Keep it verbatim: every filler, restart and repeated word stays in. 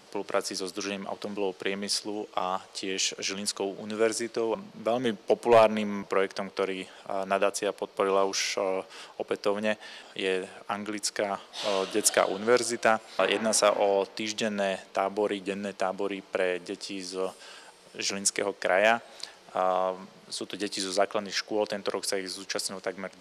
spolupráci so Združením automobilového priemyslu a tiež Žilinskou univerzitou. Veľmi populárnym projektom, ktorý nadácia podporila už opätovne, je anglická detská univerzita. Jedná sa o týždenné tábory, denné tábory pre deti z Žilinského kraja. Sú to deti zo základných škôl, tento rok sa ich zúčastnilo takmer